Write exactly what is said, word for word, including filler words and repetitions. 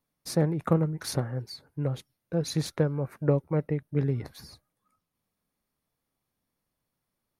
It is an economic science, not a system of dogmatic beliefs.